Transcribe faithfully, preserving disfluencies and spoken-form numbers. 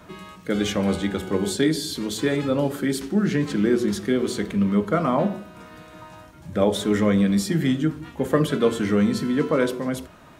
Quero deixar umas dicas para vocês. Se você ainda não fez, por gentileza, inscreva-se aqui no meu canal. Dá o seu joinha nesse vídeo. Conforme você dá o seu joinha, esse vídeo aparece para mais...